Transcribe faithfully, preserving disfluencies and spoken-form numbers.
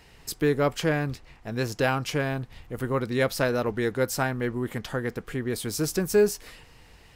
this big uptrend and this downtrend. If we go to the upside, that'll be a good sign. Maybe we can target the previous resistances.